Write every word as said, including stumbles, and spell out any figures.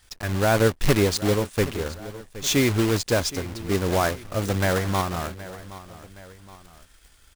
and rather piteous little figure, she who was destined to be the wife of the merry monarch.